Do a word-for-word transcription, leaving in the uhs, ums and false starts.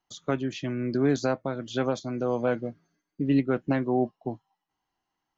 rozchodził się mdły zapach drzewa sandałowego i wilgotnego łupków.